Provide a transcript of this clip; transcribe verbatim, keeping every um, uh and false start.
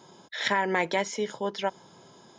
خرمگسی خود را